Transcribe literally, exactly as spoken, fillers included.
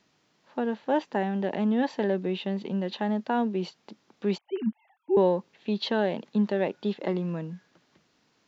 for the first time the annual celebrations in the Chinatown precinct will feature an interactive element